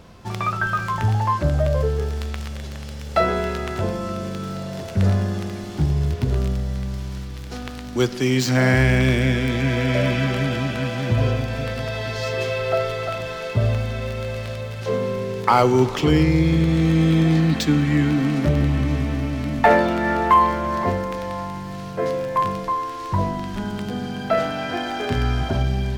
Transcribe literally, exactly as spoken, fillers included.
With these hands I will cling to you,